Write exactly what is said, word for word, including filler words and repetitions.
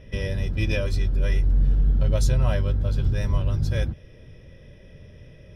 neid videosid või väga sõna ei võta sel teemal, on see, et